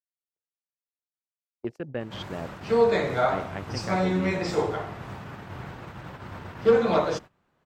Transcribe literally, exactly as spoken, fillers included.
It's a bench that 焦点 I, が I 一 think 番 I 有 believe 名でしょうか。それとも私